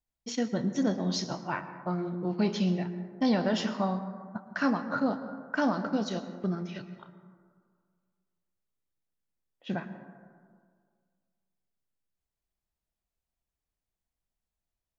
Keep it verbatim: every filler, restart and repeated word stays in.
一些文字的东西的话，嗯，我会听的。但有的时候，呃看网课，看网课就不能听了，是吧？